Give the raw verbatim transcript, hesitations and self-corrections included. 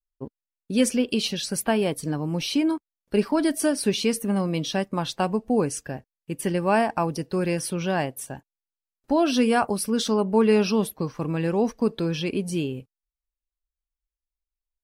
Если ищешь состоятельного мужчину, приходится существенно уменьшать масштабы поиска, и целевая аудитория сужается. Позже я услышала более жесткую формулировку той же идеи.